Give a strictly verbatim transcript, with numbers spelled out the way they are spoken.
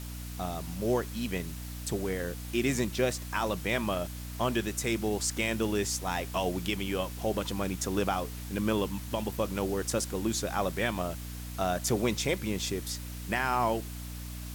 uh, more even, to where it isn't just Alabama under the table, scandalous, like, oh, we're giving you a whole bunch of money to live out in the middle of bumblefuck nowhere, Tuscaloosa, Alabama, uh, to win championships. Now